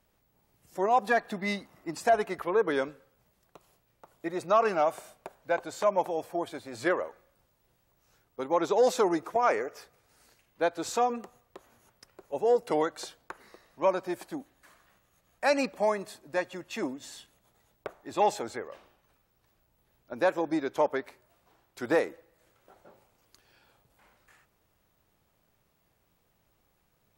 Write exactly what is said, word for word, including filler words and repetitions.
For an object to be in static equilibrium, it is not enough that the sum of all forces is zero. But what is also required, that the sum of all torques relative to any point that you choose is also zero. And that will be the topic today.